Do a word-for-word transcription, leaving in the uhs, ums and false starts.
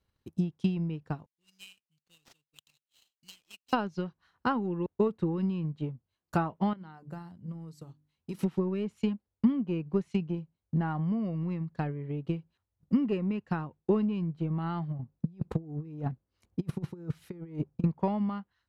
ike ime ka n'ikpeazụ a hụrụ otu onye njem ka ọ na-aga n'ụzọ. Ifufe wee sị, m ga-egosi gị na mụ onwe m karịrị gị. M ga-eme ka onye njem ahụ yipụ uwe ya. Ifufe fere nke ọma